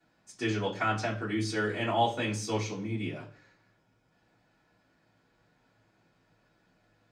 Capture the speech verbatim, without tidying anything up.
It's digital content producer and all things social media.